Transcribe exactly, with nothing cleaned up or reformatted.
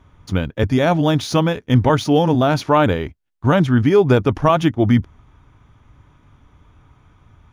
At the Avalanche Summit in Barcelona last Friday, Grimes revealed that the project will be